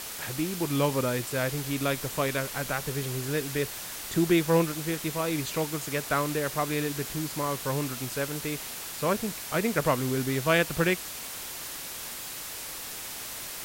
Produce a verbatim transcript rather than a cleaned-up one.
Khabib would love it, I'd say. I think he'd like to fight at, at that division. He's a little bit too big for one fifty-five. He struggles to get down there. Probably a little bit too small for one seventy. So I think I think there probably will be. If I had to predict,